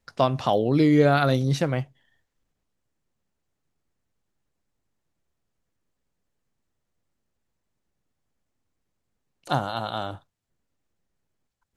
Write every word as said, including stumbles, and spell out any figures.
ตอนเผาเรืออะไรอย่างนี้ใช่ไหมอ่าอ่าอ่า